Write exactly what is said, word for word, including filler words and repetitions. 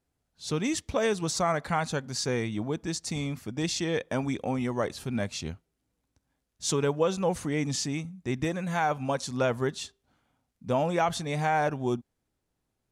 So these players would sign a contract to say, you're with this team for this year and we own your rights for next year. So there was no free agency. They didn't have much leverage. The only option they had would